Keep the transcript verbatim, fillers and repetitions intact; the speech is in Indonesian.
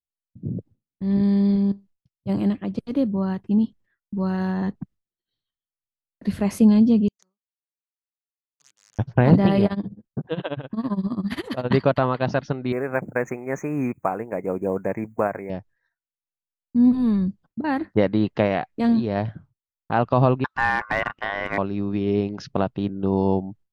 Hmm, yang enak aja deh buat ini, buat refreshing aja gitu. Ada Refreshing ya. yang, oh, Kalau di Kota Makassar sendiri refreshingnya sih paling nggak jauh-jauh dari bar ya. hmm, bar Jadi kayak yang, iya alkohol gitu, Holy Wings, Platinum.